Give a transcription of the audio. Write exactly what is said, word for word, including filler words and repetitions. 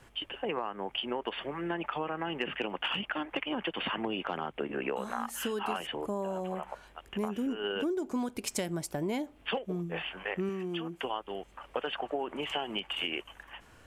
自体はあの昨日とそんなに変わらないんですけども、体感的にはちょっと寒いかなというような、そうですか、はい、そういった空模様になってます、ね、ど, どんどん曇ってきちゃいましたね。そうですね、うん、ちょっとあの私ここ にさんにち